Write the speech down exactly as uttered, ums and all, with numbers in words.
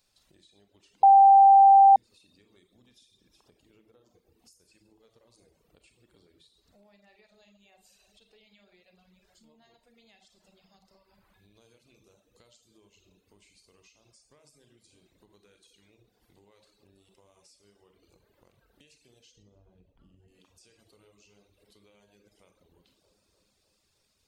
Если не больше сидела и будет сидеть, такие же граждане. Статьи бывают разные. От человека зависит. Ой, наверное, нет. Что-то я не уверена в них. Ну, наверное, поменять что-то не готовы. Наверное, да. Каждый должен получить второй шанс. Разные люди попадают в тюрьму, бывают не по своей воле туда попали. Есть, конечно, и те, которые уже туда неоднократно будут.